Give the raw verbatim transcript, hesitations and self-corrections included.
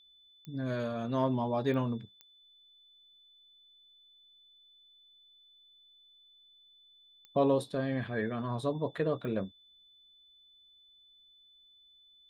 آه، نقعد مع بعضينا ونبقى. خلاص تمام يا حبيبي، انا هظبط كده واكلمك.